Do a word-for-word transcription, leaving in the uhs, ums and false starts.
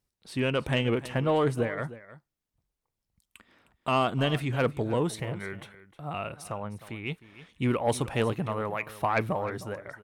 So you end up paying about ten dollars there. Uh, and then if you had a below standard uh, selling fee, you would also pay like another like five dollars there.